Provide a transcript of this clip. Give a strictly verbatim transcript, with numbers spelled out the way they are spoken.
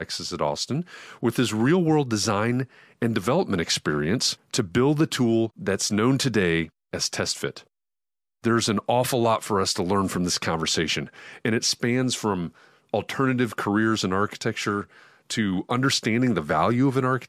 Texas at Austin, with his real-world design and development experience to build the tool that's known today as TestFit. There's an awful lot for us to learn from this conversation, and it spans from alternative careers in architecture to understanding the value of an architect